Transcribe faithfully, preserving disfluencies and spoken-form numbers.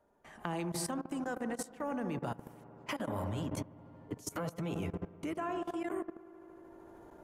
I'm something of an astronomy buff. Hello, old mate. It's nice to meet you. Did I hear